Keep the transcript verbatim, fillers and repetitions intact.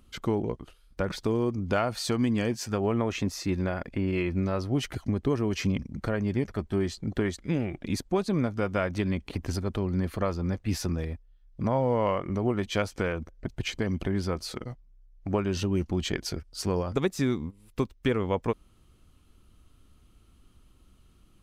школу. Так что, да, все меняется довольно очень сильно. И на озвучках мы тоже очень крайне редко, то есть, то есть ну, используем иногда, да, отдельные какие-то заготовленные фразы, написанные, но довольно часто предпочитаем импровизацию. Более живые, получается, слова. Давайте тут первый вопрос.